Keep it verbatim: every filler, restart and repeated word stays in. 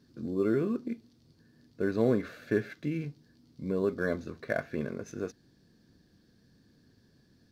Literally, there's only fifty milligrams of caffeine in this. Is